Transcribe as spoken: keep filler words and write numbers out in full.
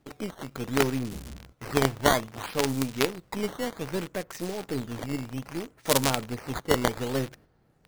Ética de Ourinho, João Vale de São Miguel, que até fazer taximoto em dois mil e vinte e um, formado em sistemas elétricos